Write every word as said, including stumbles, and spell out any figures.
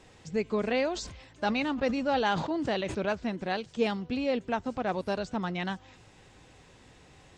De Correos también han pedido a la Junta Electoral Central que amplíe el plazo para votar hasta mañana